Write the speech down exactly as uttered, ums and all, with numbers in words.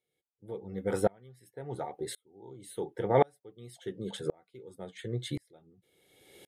V univerzálním systému zápisu jsou trvalé spodní střední řezáky označeny číslem.